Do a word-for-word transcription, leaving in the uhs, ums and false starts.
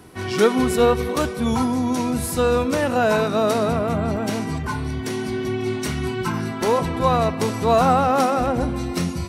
Je vous offre tous mes rêves, pour toi, pour toi.